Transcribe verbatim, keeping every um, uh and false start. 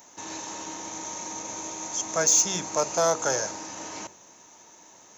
спаси потакая